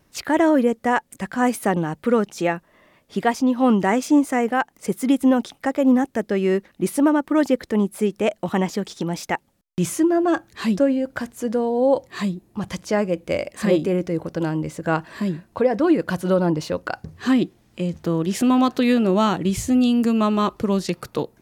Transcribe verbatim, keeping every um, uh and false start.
力を入れた高橋さんのアプローチや東日本大震災が設立のきっかけになったというリスママプロジェクトについてお話を聞きました。リスママという活動を、はいまあ、立ち上げてされているということなんですが、はいはい、これはどういう活動なんでしょうか。はい、えーと、リスママというのはリスニングママプロジェクト